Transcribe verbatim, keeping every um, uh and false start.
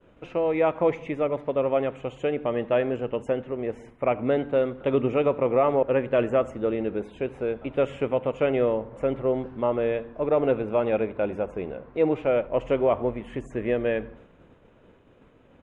O jakości zagospodarowania przestrzeni pamiętajmy, że to centrum jest fragmentem tego dużego programu rewitalizacji Doliny Bystrzycy i też w otoczeniu centrum mamy ogromne wyzwania rewitalizacyjne. Nie muszę o szczegółach mówić, wszyscy wiemy.